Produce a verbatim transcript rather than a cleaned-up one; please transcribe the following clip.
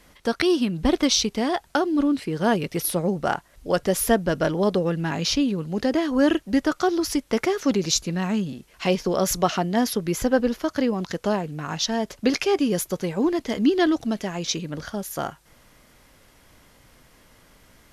تقيهم برد الشتاء أمر في غاية الصعوبة، وتسبب الوضع المعيشي المتدهور بتقلص التكافل الاجتماعي، حيث أصبح الناس بسبب الفقر وانقطاع المعاشات بالكاد يستطيعون تأمين لقمة عيشهم الخاصة.